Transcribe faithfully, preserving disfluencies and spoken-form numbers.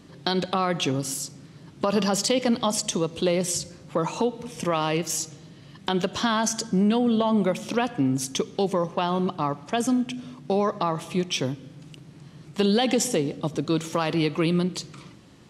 and arduous, but it has taken us to a place where hope thrives and the past no longer threatens to overwhelm our present or our future. The legacy of the Good Friday Agreement